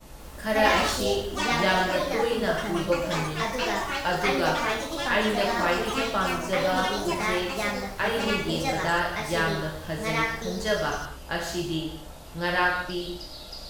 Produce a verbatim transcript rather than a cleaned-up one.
ꯈꯔ ꯑꯁꯤ ꯌꯥꯝꯅ ꯇꯣꯏꯅ ꯎꯕ ꯐꯪꯏ ꯑꯗꯨꯒ ꯑꯩꯅ ꯈ꯭ꯋꯥꯏꯗꯒꯤ ꯄꯥꯝꯖꯕ ꯎꯆꯦꯛ ꯑꯩꯅ ꯌꯦꯡꯕꯗ ꯌꯥꯝꯅ ꯐꯖꯩ ꯈꯟꯖꯕ ꯑꯁꯤꯗꯤ ꯉꯥꯔꯥꯛꯄꯤ